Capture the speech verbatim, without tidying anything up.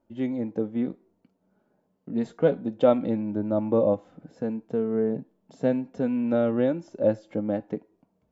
Beijing interview described the jump in the number of centenarians as dramatic.